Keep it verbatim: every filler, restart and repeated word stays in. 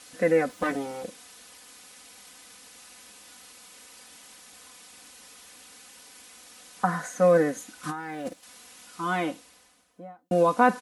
でやっぱりあ、そうです。はい。はい。いや、もう分かっ